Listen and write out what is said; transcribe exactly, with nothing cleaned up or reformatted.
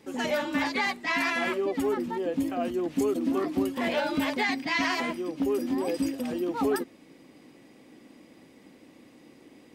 Ayo madada. Ayo bori ni ayo bori bori. Ayo madada. Ayo bori ni ayo bori.